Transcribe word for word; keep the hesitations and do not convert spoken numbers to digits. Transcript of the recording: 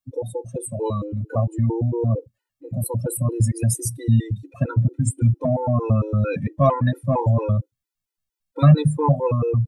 concentrer sur euh, le cardio, me concentrer sur les exercices qui, qui prennent un peu plus de temps euh, et pas un effort, euh, pas un effort euh,